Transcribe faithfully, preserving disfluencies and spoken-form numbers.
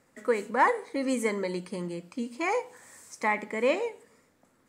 को एक बार रिवीजन में लिखेंगे। ठीक है, स्टार्ट करें।